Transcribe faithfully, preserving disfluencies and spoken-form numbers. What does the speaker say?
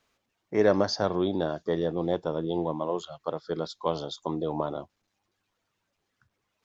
Era massa roïna aquella doneta de llengua melosa per a fer les coses com Déu mana.